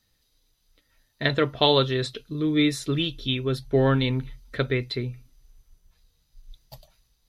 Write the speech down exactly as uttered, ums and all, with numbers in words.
Anthropologist Louis Leakey was born in Kabete.